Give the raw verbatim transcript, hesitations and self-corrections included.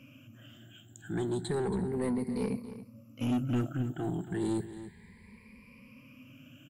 हमें नीचे वाला बटन दबाने के लिए एक ब्लू बटन पर